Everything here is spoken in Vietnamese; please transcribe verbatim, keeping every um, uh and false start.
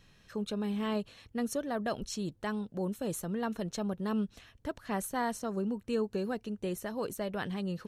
không hai hai, năng suất lao động chỉ tăng bốn phẩy sáu mươi lăm phần trăm một năm, thấp khá xa so với mục tiêu kế hoạch kinh tế xã hội giai đoạn hai nghìn không